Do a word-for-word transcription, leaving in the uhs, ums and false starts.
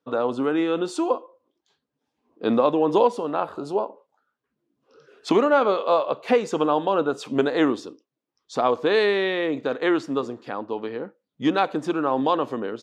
that was already a Nesua. And the other one's also a Nach as well. So we don't have a, a, a case of an Almana that's Mina Erusin. So I would think that Erusin doesn't count over here. You're not considered an Almana from Erusin.